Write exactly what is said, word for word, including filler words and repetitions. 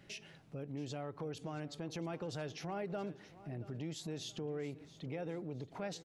But NewsHour correspondent Spencer Michaels has tried them and produced this story together with the quest